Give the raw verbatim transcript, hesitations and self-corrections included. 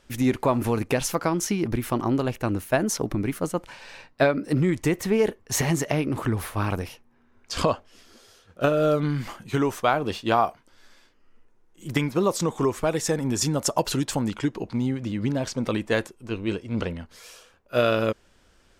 Die er kwam voor de kerstvakantie, een brief van Anderlecht aan de fans, open brief was dat. Um, nu dit weer, zijn ze eigenlijk nog geloofwaardig? Oh, um, geloofwaardig, ja. Ik denk wel dat ze nog geloofwaardig zijn in de zin dat ze absoluut van die club opnieuw die winnaarsmentaliteit er willen inbrengen. Uh,